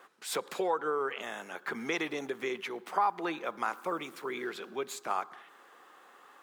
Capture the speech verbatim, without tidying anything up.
supporter and a committed individual, probably of my thirty-three years at Woodstock,